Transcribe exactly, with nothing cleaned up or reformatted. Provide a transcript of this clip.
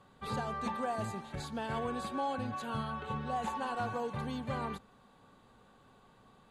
South the grass and smile when it's morning time. Last night I wrote three rhymes.